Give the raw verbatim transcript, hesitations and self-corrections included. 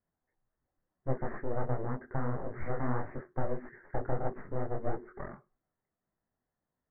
Nowa chwilowa matka obżerała się w palcach swego obcego dziecka.